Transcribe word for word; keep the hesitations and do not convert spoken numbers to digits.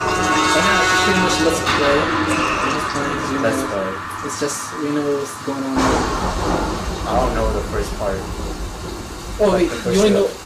Too much let's play. Let's play. It's just we know what's going on. I don't know the first part. Oh wait, you only know.